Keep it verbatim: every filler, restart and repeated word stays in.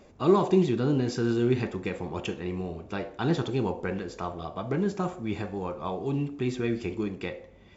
a lot of things you doesn't necessarily have to get from orchard anymore like unless you're talking about branded stuff lah but branded stuff we have our our own place where we can go and get